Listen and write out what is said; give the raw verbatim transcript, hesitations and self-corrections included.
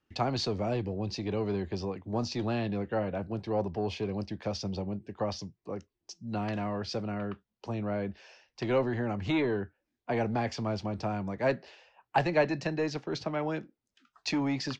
time is so valuable once you get over there, because like once you land, you're like, all right, I went through all the bullshit. I went through customs. I went across the like nine hour, seven hour plane ride to get over here, and I'm here. I got to maximize my time. Like I, I think I did ten days the first time I went. Two weeks is